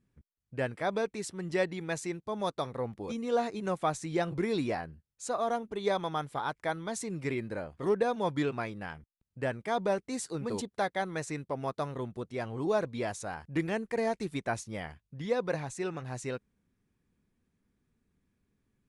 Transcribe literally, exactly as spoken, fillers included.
Dan kabel tis menjadi mesin pemotong rumput. Inilah inovasi yang brilian. Seorang pria memanfaatkan mesin gerindra, roda mobil mainan, dan kabel tis untuk menciptakan mesin pemotong rumput yang luar biasa. Dengan kreativitasnya, dia berhasil menghasilkan